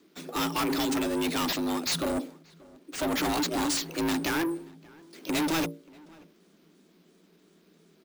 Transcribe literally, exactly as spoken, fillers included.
I'm confident that Newcastle might score four tries plus in that game. He then played